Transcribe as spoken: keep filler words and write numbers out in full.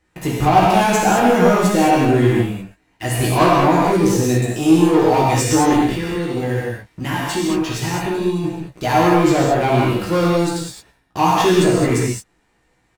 Podcast, I'm your host, Adam Green. As the art market is in its annual August dormant period where not too much is happening, galleries are predominantly closed, auctions are crazy.